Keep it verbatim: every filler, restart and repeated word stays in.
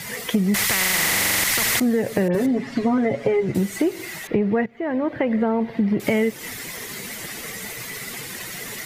qui disparaît, surtout le E, mais souvent le L aussi. Et voici un autre exemple du L.